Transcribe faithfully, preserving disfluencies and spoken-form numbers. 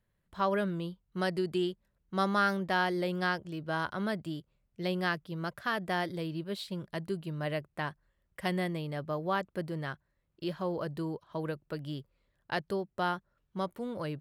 ꯐꯥꯎꯔꯝꯃꯤ ꯃꯗꯨꯗꯤ ꯃꯃꯥꯡꯗ ꯂꯩꯉꯥꯛꯂꯤꯕ ꯑꯃꯗꯤ ꯂꯩꯉꯥꯛꯀꯤ ꯃꯈꯥꯗ ꯂꯩꯔꯤꯕꯁꯤꯡ ꯑꯗꯨꯒꯤ ꯃꯔꯛꯇ ꯈꯟꯅ ꯅꯩꯅꯕ ꯋꯥꯠꯄꯗꯨꯅ ꯏꯍꯧ ꯑꯗꯨ ꯍꯧꯔꯛꯄꯒꯤ ꯑꯇꯣꯞꯄ ꯃꯄꯨꯡ ꯑꯣꯏꯕ